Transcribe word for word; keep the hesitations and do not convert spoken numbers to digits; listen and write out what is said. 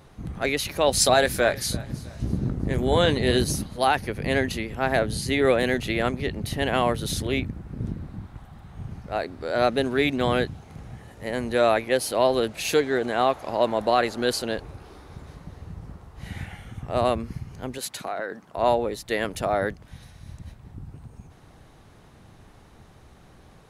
I guess you call side effects. And one is lack of energy. I have zero energy. I'm getting ten hours of sleep. I, I've been reading on it, and uh, I guess all the sugar and the alcohol in my body's missing it. Um, I'm just tired, always damn tired.